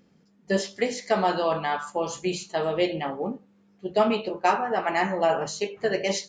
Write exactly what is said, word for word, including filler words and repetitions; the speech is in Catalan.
Després que Madonna fos vista bevent-ne un, tothom hi trucava demanant la recepta d'aquest últim.